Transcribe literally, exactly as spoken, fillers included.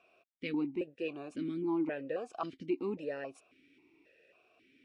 They were big gainers among all-rounders after the O D Is.